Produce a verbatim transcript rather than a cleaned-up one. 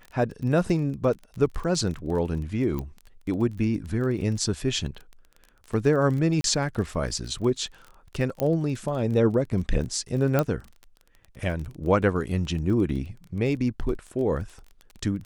had nothing but the present world in view, it would be very insufficient. For there are many sacrifices which can only find their recompense in another, and whatever ingenuity may be put forth to